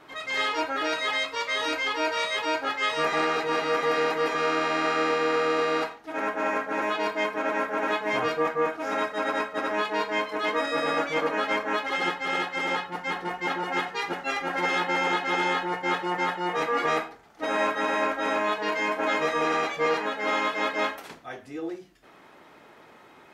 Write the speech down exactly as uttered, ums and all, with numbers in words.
Ideally,